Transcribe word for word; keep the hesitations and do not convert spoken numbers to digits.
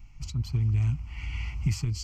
I'm sitting down. He said,